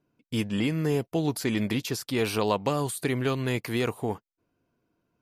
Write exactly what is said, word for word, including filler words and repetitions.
и длинные полуцилиндрические желоба, устремленные кверху.